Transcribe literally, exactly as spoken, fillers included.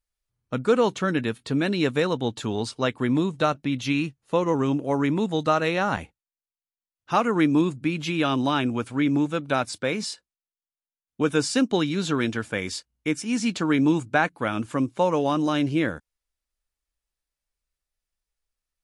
A good alternative to many available tools like remove dot b g, Photoroom or removal dot a i. How to remove B G online with removib.space? With a simple user interface, it's easy to remove background from photo online here.